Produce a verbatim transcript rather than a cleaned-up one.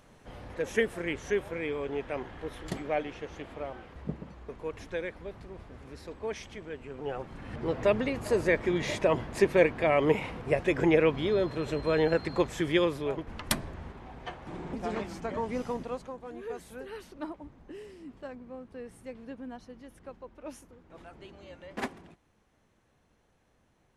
Te szyfry, szyfry, oni tam posługiwali się szyframi. Około czterech metrów wysokości będzie miał. No tablicę z jakimiś tam cyferkami. Ja tego nie robiłem, proszę Pani, ja tylko przywiozłem. Widzę, że z taką wielką troską Pani patrzy? Straszną. Tak, bo to jest jak gdyby nasze dziecko po prostu. Dobra, zdejmujemy.